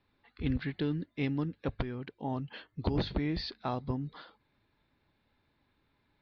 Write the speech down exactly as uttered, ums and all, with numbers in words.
In return, Amon appeared on Ghostface's album,